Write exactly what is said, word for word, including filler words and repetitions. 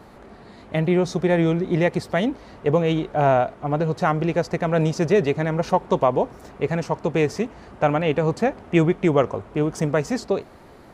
Anterior superior iliac spine এবং এই আমাদের হচ্ছে আম্বিলিকাস থেকে আমরা নিচে যে যেখানে আমরা শক্ত পাবো এখানে শক্ত পেয়েছি, তার মানে এটা হচ্ছে পিউবিক টিউবারকল, পিউবিক সিম্পাইসিস। তো